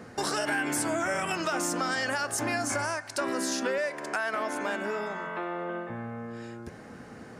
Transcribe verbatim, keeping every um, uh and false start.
Suche denn zu hören, was mein Herz mir sagt, doch es schlägt ein auf mein Hirn.